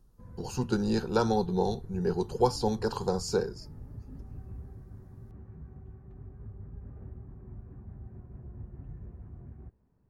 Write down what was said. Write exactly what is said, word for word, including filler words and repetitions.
Pour soutenir l'amendement numéro trois cent quatre-vingt-seize.